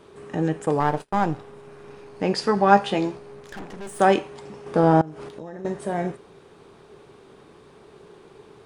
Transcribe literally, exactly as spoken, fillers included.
and it's a lot of fun. Thanks for watching. Come to the site. The ornaments are